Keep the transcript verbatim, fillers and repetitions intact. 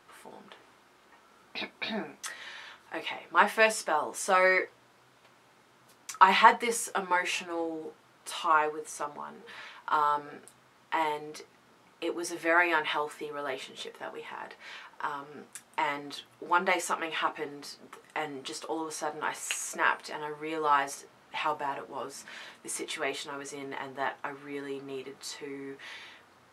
performed. Okay, my first spell. So I had this emotional tie with someone, um, and it was a very unhealthy relationship that we had. Um, and one day something happened, and just all of a sudden I snapped, and I realized how bad it was, the situation I was in, and that I really needed to